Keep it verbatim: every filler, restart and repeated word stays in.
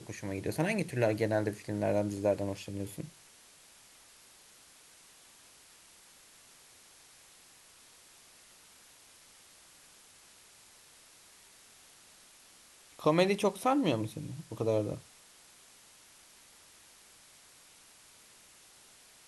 hoşuma gidiyor. Sen hangi türler genelde filmlerden, dizilerden hoşlanıyorsun? Komedi çok sarmıyor mu seni? O kadar da.